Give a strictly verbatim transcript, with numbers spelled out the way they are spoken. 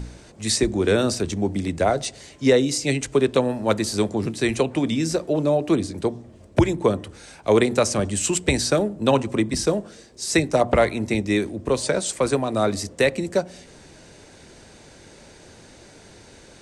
de segurança, de mobilidade, e aí sim a gente poder tomar uma decisão conjunta se a gente autoriza ou não autoriza. Então, por enquanto, a orientação é de suspensão, não de proibição, sentar para entender o processo, fazer uma análise técnica